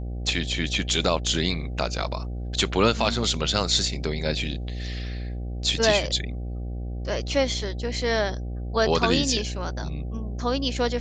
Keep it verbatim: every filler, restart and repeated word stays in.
去去去指导指引大家吧，就不论发生什么样的事情，都应该去去继续指引。对，确实就是我同意你说的，嗯，嗯同意你说就。